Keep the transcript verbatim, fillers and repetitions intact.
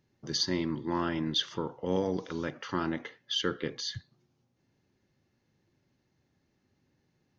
the same lines for all electronic circuits.